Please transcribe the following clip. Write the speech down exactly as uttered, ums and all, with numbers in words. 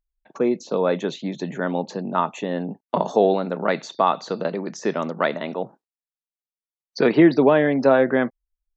plate, so I just used a Dremel to notch in a hole in the right spot so that it would sit on the right angle. So here's the wiring diagram.